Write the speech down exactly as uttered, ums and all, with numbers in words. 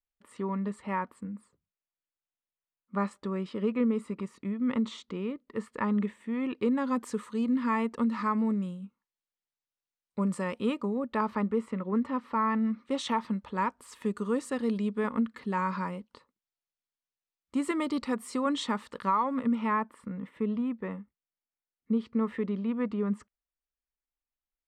des Herzens. Was durch regelmäßiges Üben entsteht, ist ein Gefühl innerer Zufriedenheit und Harmonie. Unser Ego darf ein bisschen runterfahren, wir schaffen Platz für größere Liebe und Klarheit. Diese Meditation schafft Raum im Herzen für Liebe, nicht nur für die Liebe, die uns